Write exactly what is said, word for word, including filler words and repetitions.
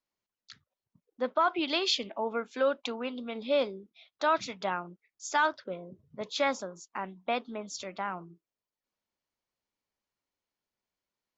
The population overflowed to Windmill Hill, Tortred Down, Southwell, The Chessels and Bedminster Down.